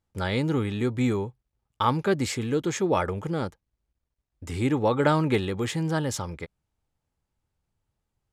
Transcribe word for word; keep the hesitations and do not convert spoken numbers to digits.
नयेन रोयिल्ल्यो बियो आमकां दिशिल्ल्यो तश्यो वाडूंक नात. धीर वगडावन गेल्लेभशेन जालें सामकें.